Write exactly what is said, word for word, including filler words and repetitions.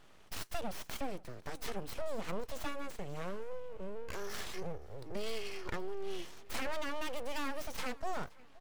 스텝 스트레이도 너처럼 손이 야무지지 않아서요. 음. 아, 네, 어머니. 잠은 안 나게 네가 여기서 자고